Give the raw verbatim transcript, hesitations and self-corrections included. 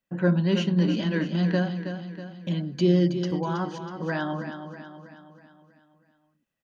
The premonition that he entered Mecca and did tawaf around